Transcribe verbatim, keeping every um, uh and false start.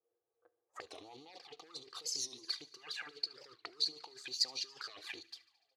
Cet amendement propose de préciser les critères sur lesquels reposent les coefficients géographiques.